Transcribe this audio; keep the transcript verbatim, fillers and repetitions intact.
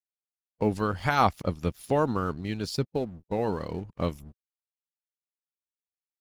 Over half of the former municipal borough of